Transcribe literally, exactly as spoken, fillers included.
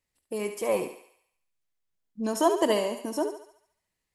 Eh, che, no son tres, no son.